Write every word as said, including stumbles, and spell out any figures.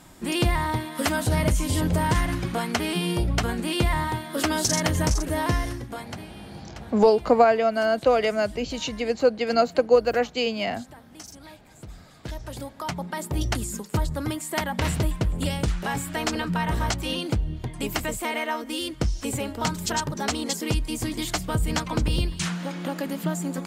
dia, os meus leres se juntaram. Bom dia, bom dia, os meus leres acordaram. Bom dia. Волкова Алена Анатольевна, тысяча девятьсот девяностого года рождения. Do copo peste isso faz também ser a peste. Yeah, basta em mim não para ratin. Difícil ser Heraldine. Dizem ponto fraco da mina. Sweet e os discos passam não combinam. Troca de flow sinto